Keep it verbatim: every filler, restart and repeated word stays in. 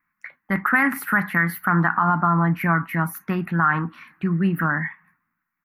The trail stretches from the Alabama-Georgia state line to Weaver.